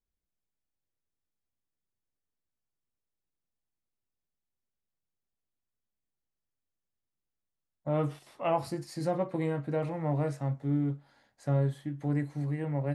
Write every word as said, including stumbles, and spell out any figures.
Euh, pff, alors c'est c'est sympa pour gagner un peu d'argent, mais en vrai c'est un peu, ça, c'est pour découvrir, mais en vrai